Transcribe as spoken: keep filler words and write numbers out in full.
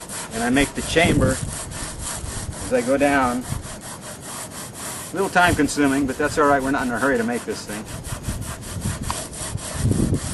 and I make the chamber as I go down. A little time consuming, but that's alright, we're not in a hurry to make this thing.